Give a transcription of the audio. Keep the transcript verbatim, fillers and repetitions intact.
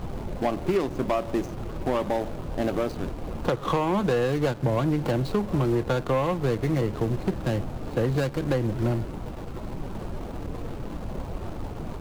one feels about this horrible anniversary. Thật khó để gạt bỏ những cảm xúc mà người ta có về cái ngày khủng khiếp này xảy ra cách đây một năm.